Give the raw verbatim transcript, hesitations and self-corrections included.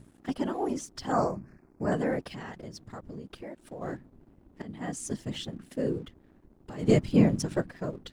I can always tell whether a cat is properly cared for and has sufficient food by the appearance of her coat.